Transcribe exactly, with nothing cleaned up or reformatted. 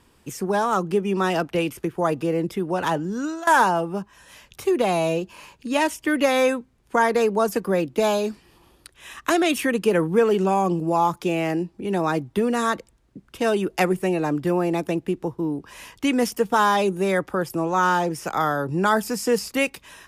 So, well, I'll give you my updates before I get into what I love today. Yesterday, Friday, was a great day. I made sure to get a really long walk in. You know, I do not tell you everything that I'm doing. I think people who demystify their personal lives are narcissistic.